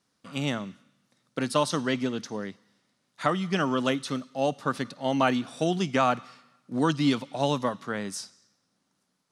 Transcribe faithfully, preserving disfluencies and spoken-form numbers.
I am, but it's also regulatory. How are you going to relate to an all-perfect, almighty, holy God worthy of all of our praise?